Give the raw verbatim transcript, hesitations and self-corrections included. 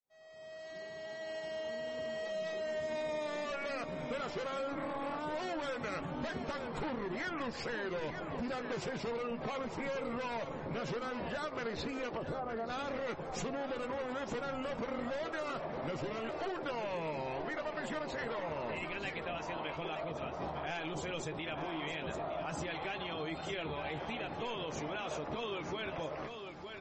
De Nacional, Rubén Bentancur, bien lucero, tirándose sobre el palo izquierdo. Nacional ya merecía pasar a ganar. Su número nueve de penal no perdona. Nacional uno, mira Mauricio cero. Y gana que estaba haciendo mejor las cosas. Ah, Lucero se tira muy bien hacia el caño izquierdo, estira todo su brazo, todo el cuerpo, todo el cuerpo.